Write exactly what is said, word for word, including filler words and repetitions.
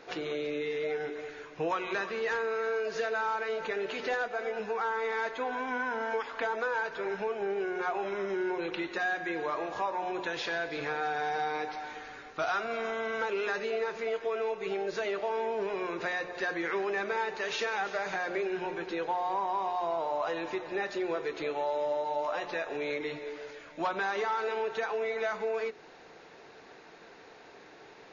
هو الذي أنزل عليك الكتاب منه آيات محكمات هن أم الكتاب وأخر متشابهات فأما الذين في قلوبهم زيغ فيتبعون ما تشابه منه ابتغاء الفتنة وابتغاء تأويله وما يعلم تأويله